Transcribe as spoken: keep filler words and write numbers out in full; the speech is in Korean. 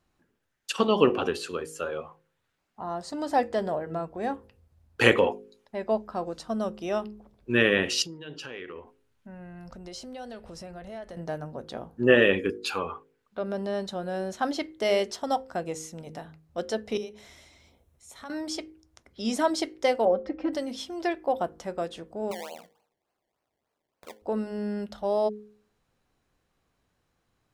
천억을 받을 수가 있어요. 아, 스무 살 때는 얼마고요? 백억. 백억하고 천억이요? 네, 십 년 차이로. 음, 근데 십 년을 고생을 해야 된다는 거죠. 네, 그쵸. 그러면은 저는 삼십 대 천억 가겠습니다. 어차피 삼십, 이십, 삼십 대가 어떻게든 힘들 것 같아가지고 조금 더